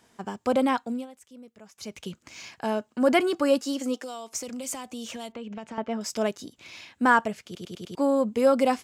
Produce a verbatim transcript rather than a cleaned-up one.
podaná uměleckými prostředky. Moderní pojetí vzniklo v sedmdesátých letech dvacátého století. Má prvky biografie,